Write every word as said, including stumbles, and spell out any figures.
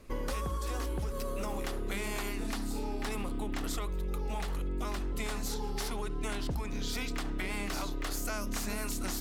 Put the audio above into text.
Это дело будет новый пенис. Ты могу прожёг, как мокрый полотенце. Сегодня я жгу не жизнь, пенис. Я поставил сенс на